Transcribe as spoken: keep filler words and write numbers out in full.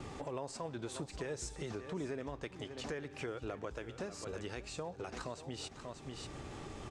l'ensemble des dessous de caisse et de tous les éléments techniques, tels que la boîte à vitesse, la direction, la transmission. transmission.